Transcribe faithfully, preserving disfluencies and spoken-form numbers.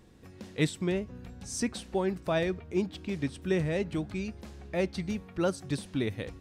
इसमें six point five inch की display है जो कि एच डी प्लस डिस्प्ले है।